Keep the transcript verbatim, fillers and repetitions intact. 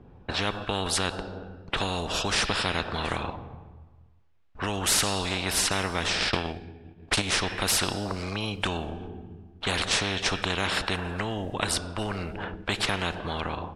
عجب بازد تا خوش بخرد ما را. رو سایه سروش شو پیش و پس او می دو، گرچه چو درخت نو از بن بکند ما را.